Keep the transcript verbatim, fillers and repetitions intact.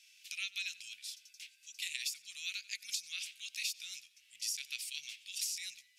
Trabalhadores. O que resta por hora é continuar protestando e, de certa forma, torcendo